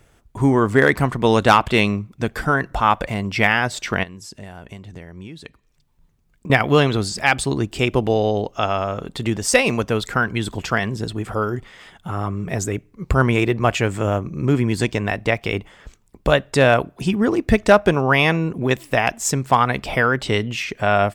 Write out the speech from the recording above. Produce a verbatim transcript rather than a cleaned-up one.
who were very comfortable adopting the current pop and jazz trends uh, into their music. Now, Williams was absolutely capable uh, to do the same with those current musical trends, as we've heard, um, as they permeated much of uh, movie music in that decade. But uh, he really picked up and ran with that symphonic heritage uh,